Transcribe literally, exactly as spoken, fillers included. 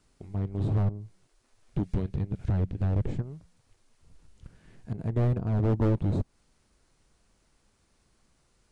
minus one to point in the right direction. And again I will go to